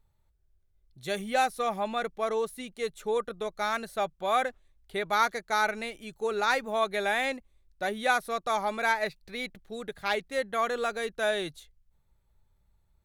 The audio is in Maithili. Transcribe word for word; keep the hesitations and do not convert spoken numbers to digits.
जहियासँ हमर पड़ोसीकेँ छोट दोकानसभ पर खेबाक कारणे इकोलाइ भऽ गेलनि तहियासँ तँ हमरा स्ट्रीट फूड खाइते डर लगैत अछि।